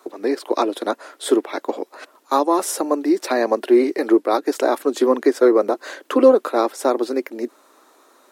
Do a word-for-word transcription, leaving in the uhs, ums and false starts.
भन्दै यसको आलोचना सुरु भएको हो। आवास सम्बन्धी छाया मन्त्री एन्ड्रु ब्राक यसलाई आफ्नो जीवनकै सबैभन्दा ठूलो र खराब सार्वजनिक नीति